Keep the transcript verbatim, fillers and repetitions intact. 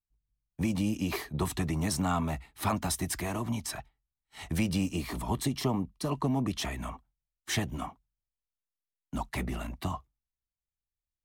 Vidí ich dovtedy neznáme, fantastické rovnice. Vidí ich v hocičom celkom obyčajnom, všednom. No keby len to.